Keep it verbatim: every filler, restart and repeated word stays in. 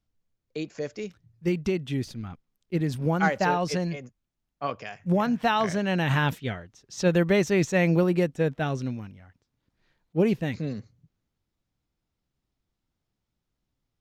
eight fifty? They did juice him up. It is one thousand. Right, so okay. one thousand yeah. and a half yards. So they're basically saying, will he get to one thousand one yards? What do you think? Hmm.